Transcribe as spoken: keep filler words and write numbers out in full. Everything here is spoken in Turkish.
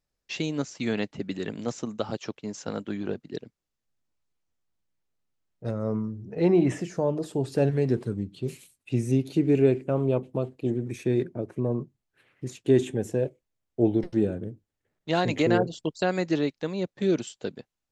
Şeyi nasıl yönetebilirim? Nasıl daha çok insana duyurabilirim? Em, en iyisi şu anda sosyal medya tabii ki. Fiziki bir reklam yapmak gibi bir şey aklından hiç geçmese olur yani. Yani genelde Çünkü sosyal medya reklamı yapıyoruz tabii.